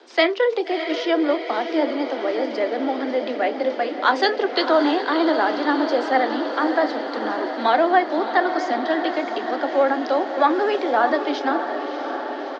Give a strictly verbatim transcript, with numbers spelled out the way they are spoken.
Central ticket విషయంలో party అధినేత YS Jaganmohan Reddy వైఖరిపై అసంతృప్తితోనే ఆయన రాజీనామా చేశారని అంతా చెబుతున్నారు. మరోవైపు తనకు సెంట్రల్ టికెట్ ఇవ్వకపోవడంతో వంగవీటి రాధాకృష్ణ